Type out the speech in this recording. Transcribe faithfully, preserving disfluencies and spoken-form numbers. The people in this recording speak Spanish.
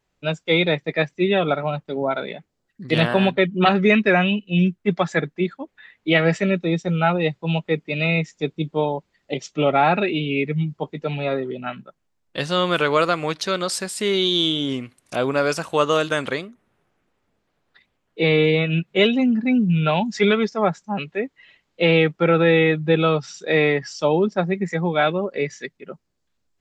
tienes que ir a este castillo a hablar con este guardia. Tienes como Ya. que más bien te dan un tipo acertijo y a veces no te dicen nada y es como que tienes que tipo explorar y ir un poquito muy adivinando. Eso me recuerda mucho, no sé si alguna vez has jugado Elden Ring. En Elden Ring no, sí lo he visto bastante, eh, pero de, de los eh, Souls, así que sí he jugado, es Sekiro.